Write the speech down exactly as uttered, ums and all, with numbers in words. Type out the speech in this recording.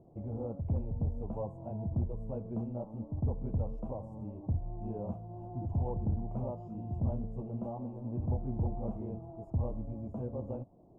Ihr gehört, kenn ich nicht sowas, ein Hybrid aus zwei Behinderten, doppelter Spasti. Yeah, du Trottel, du Klatschi, ich mein mit so einem Namen in den Mobbing-Bunker gehen, ist quasi wie sich selber sein.